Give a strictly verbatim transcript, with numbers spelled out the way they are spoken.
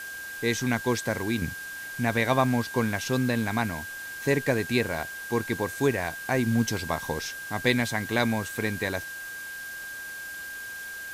Es una costa ruin. Navegábamos con la sonda en la mano, cerca de tierra, porque por fuera hay muchos bajos. Apenas anclamos frente a la